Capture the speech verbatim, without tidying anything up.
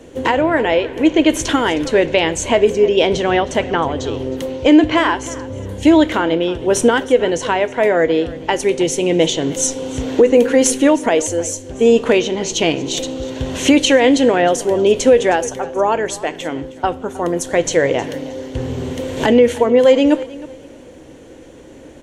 At Oronite, we think it's time to advance heavy-duty engine oil technology. In the past, fuel economy was not given as high a priority as reducing emissions. With increased fuel prices, the equation has changed. Future engine oils will need to address a broader spectrum of performance criteria. A new formulating